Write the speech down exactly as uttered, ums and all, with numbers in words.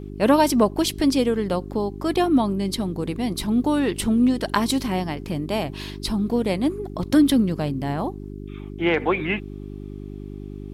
여러 가지 먹고 싶은 재료를 넣고 끓여 먹는 전골이면 전골 종류도 아주 다양할 텐데 전골에는 어떤 종류가 있나요? 예, 뭐 일